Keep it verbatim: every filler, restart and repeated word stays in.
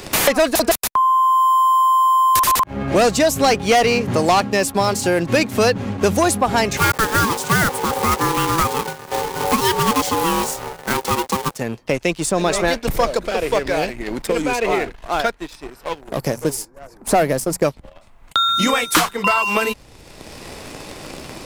Well, just like Yeti, the Loch Ness Monster, and Bigfoot, the voice behind Hey, thank you so much, man. Get the fuck up out of here, man. We told you out of here. Cut this shit. It's over. Okay, let's. Sorry, guys. Let's go. You ain't talking about money.